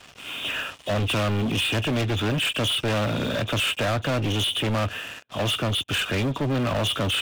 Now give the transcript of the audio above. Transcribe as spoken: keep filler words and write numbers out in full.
Und ähm, ich hätte mir gewünscht, dass wir etwas stärker dieses Thema Ausgangsbeschränkungen, Ausgangs